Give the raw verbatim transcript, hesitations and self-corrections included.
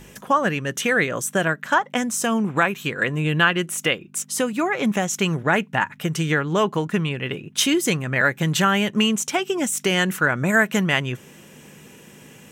Quality materials that are cut and sewn right here in the United States. So you're investing right back into your local community. Choosing American Giant means taking a stand for American manufacturing.